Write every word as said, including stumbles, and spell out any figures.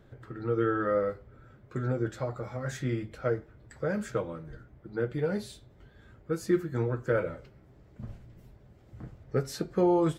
I put another uh, put another Takahashi type clamshell on there. Wouldn't that be nice? Let's see if we can work that out. Let's suppose